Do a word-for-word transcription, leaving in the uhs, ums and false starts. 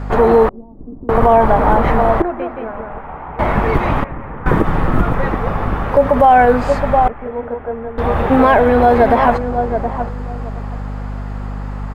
Buralardan aşağı. Kookaburras. You might realize that they have.